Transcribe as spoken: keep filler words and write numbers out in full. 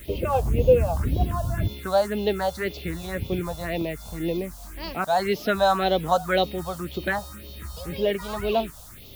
तो गाइस हमने मैच वैच खेल लिया है, फुल मजा आया मैच खेलने में। गाइस इस समय हमारा बहुत बड़ा पोपट उड़ चुका है। इस लड़की ने बोला